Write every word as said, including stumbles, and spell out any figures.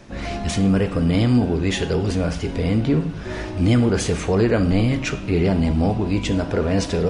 Ja sam njima rekao, ne mogu više da uzimam stipendiju, ne mogu da se foliram, neću, jer ja ne mogu ići na prvenstvo, jer